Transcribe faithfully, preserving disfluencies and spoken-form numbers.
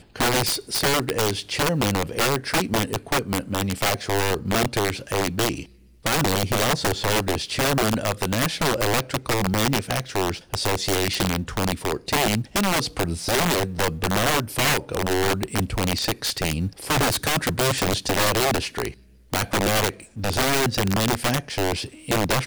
Curtis served as chairman of air treatment equipment manufacturer Munters A B. Finally, he also served as chairman of the National Electrical Manufacturers Association in twenty fourteen and was presented the Bernard Falk Award in twenty sixteen for his contributions to that industry. Micromatic designs and manufactures industrial